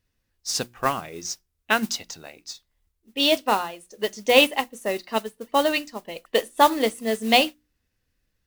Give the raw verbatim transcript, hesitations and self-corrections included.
surprise and titillate. Be advised that today's episode covers the following topics that some listeners may